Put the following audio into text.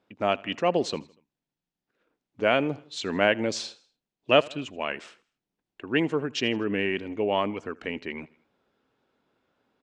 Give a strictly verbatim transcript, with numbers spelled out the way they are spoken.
not be troublesome. Then Sir Magnus left his wife to ring for her chambermaid and go on with her painting.